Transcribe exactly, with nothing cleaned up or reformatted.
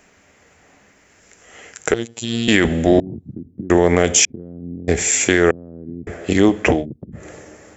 какие боссы первоначальные в феррари ютуб